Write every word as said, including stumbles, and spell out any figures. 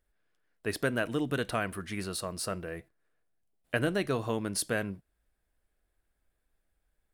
They spend that little bit of time for Jesus on Sunday, and then they go home and spend